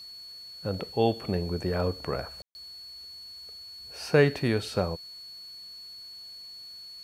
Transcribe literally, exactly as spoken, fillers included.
and opening with the out breath. Say to yourself,